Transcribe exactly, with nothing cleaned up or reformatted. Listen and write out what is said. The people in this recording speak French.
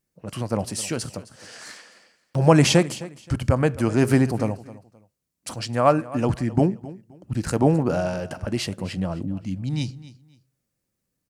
On a tous un talent, c'est sûr et certain. Pour moi, l'échec peut te permettre de révéler ton talent. Parce qu'en général, là où tu es bon, où tu es très bon, bah, tu n'as pas d'échec en général, ou des mini.